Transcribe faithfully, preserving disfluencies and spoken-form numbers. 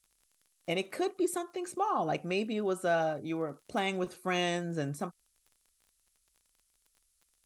And it could be something small, like maybe it was a you were playing with friends and some